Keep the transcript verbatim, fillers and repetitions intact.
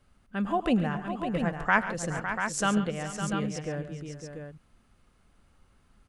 I'm hoping that if I practice enough, someday I can be as good.